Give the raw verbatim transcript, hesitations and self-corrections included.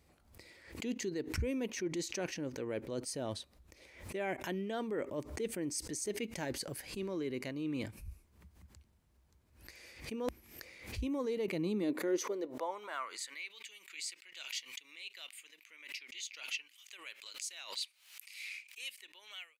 Due to the premature destruction of the red blood cells, there are a number of different specific types of hemolytic anemia. Hemo Hemolytic anemia occurs when the bone marrow is unable to increase the production to make up for the premature destruction of the red blood cells. If the bone marrow